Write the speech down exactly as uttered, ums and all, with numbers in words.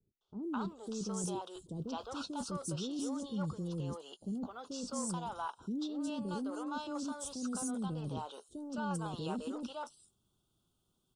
暗の地層である邪土地層と非常によく似ており、この地層からは近縁の泥米を産出可の種であるザーガンやベロキラ